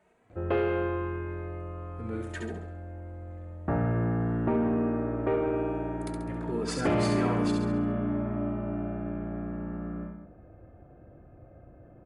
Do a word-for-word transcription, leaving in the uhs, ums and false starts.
the move tool. And pull this out, see all this